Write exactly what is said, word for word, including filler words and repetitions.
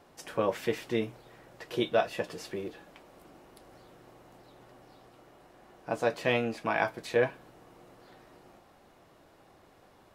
It's twelve fifty to keep that shutter speed. As I change my aperture,